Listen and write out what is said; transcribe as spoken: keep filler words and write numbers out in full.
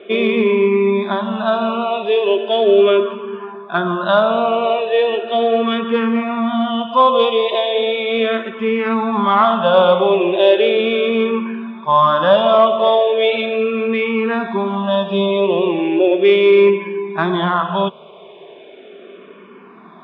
أن أنذر قومك أن أنذر قومك من قبل أن يأتيهم عذاب أليم قال يا قوم إني لكم نذير مبين أن اعبدوا